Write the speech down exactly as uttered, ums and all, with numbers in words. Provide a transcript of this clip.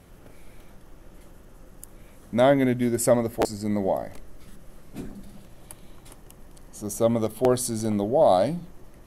Now I'm going to do the sum of the forces in the y. So sum of the forces in the y